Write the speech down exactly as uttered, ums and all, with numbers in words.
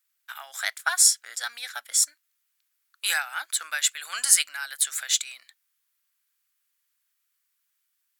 Auch etwas, will Samira wissen? Ja, zum Beispiel Hundesignale zu verstehen.